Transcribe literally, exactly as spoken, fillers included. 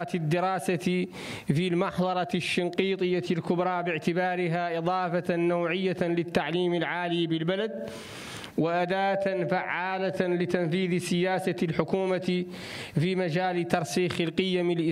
الدراسة في المحضرة الشنقيطية الكبرى باعتبارها إضافة نوعية للتعليم العالي بالبلد وأداة فعالة لتنفيذ سياسة الحكومة في مجال ترسيخ القيم الإسلامية